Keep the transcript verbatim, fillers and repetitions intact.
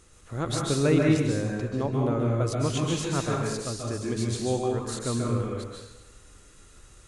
Perhaps the ladies there did not know as much of his habits as did Missus Walker at Scumberg's.